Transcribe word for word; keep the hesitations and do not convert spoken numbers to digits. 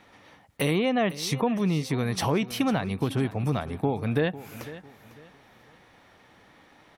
에이엔알 직원분이시거든요. 저희 팀은 아니고 저희 본부는 아니고. 근데